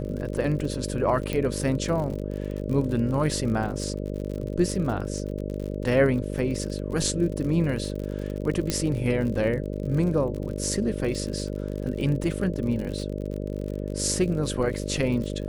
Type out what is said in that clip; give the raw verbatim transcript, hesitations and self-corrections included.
at the entrances to the Arcade of Saint Jean moved a noisy mass, a busy mass. Daring faces, resolute demeanors were to be seen here and there, mingled with silly faces and indifferent demeanors. Signals were exchanged,